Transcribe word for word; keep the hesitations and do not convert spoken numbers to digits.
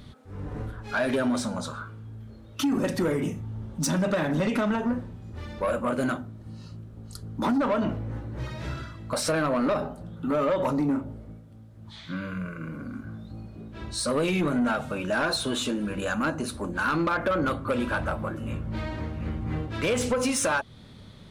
Idea मसँग छ। के हो त्यो आइडिया? जान्न पाए हामीलाई नि काम लाग्ला। भय पर्दैन, भन्न भन्। कसैलाई नभन् ल। ल भन्दिन। सबैभन्दा पहिला सोसियल मिडियामा त्यसको नामबाट नक्कली खाता खोल्ने, त्यसपछि